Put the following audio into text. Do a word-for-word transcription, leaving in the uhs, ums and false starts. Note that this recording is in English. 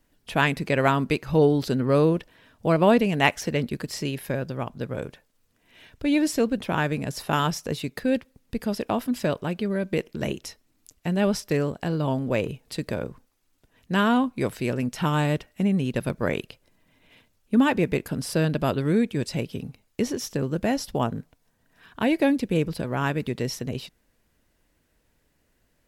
trying to get around big holes in the road, or avoiding an accident you could see further up the road. But you would still be driving as fast as you could because it often felt like you were a bit late, and there was still a long way to go. Now you're feeling tired and in need of a break. You might be a bit concerned about the route you're taking. Is it still the best one? Are you going to be able to arrive at your destination?